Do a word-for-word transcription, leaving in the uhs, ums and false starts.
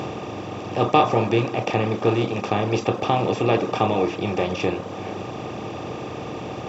Apart from being academically inclined, Mister Pang also liked to come up with inventions.